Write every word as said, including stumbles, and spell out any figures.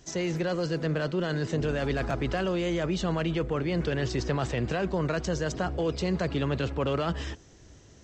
seis grados de temperatura en el centro de Ávila capital. Hoy hay aviso amarillo por viento en el sistema central con rachas de hasta ochenta kilómetros por hora.